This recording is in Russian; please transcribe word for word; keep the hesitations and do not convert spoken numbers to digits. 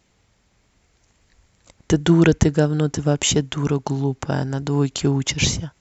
ты дура ты говно ты вообще дура глупая на двойке учишься